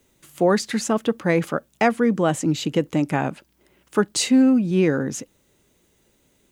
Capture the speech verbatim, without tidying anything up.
forced herself to pray for every blessing she could think of. For two years.